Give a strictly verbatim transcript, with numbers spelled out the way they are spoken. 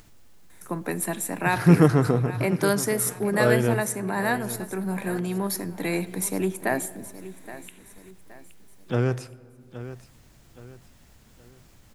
compensarse rápido. Entonces, una vez a la semana nosotros nos reunimos entre especialistas. Evet. Evet.